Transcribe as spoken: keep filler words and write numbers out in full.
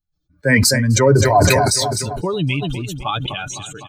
Thanks, and enjoy the podcast. The Poorly Made Police podcast is free.